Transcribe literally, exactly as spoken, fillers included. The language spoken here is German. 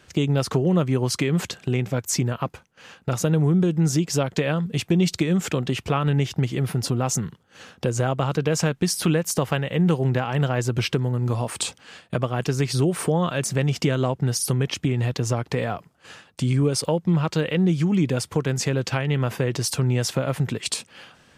Gegen das Coronavirus geimpft, lehnt Vakzine ab. Nach seinem Wimbledon-Sieg sagte er, ich bin nicht geimpft und ich plane nicht, mich impfen zu lassen. Der Serbe hatte deshalb bis zuletzt auf eine Änderung der Einreisebestimmungen gehofft. Er bereite sich so vor, als wenn ich die Erlaubnis zum Mitspielen hätte, sagte er. Die U S Open hatte Ende Juli das potenzielle Teilnehmerfeld des Turniers veröffentlicht.